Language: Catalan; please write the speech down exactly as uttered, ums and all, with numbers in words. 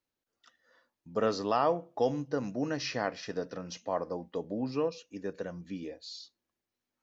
Breslau compta amb una xarxa de transport d'autobusos i de tramvies.